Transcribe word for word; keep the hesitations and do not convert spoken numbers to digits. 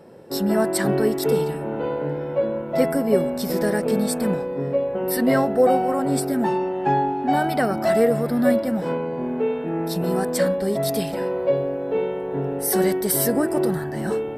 君はちゃんと生きている。手首を傷だらけにしても、爪をボロボロにしても、涙が枯れるほど泣いても、君はちゃんと生きている。それってすごいことなんだよ。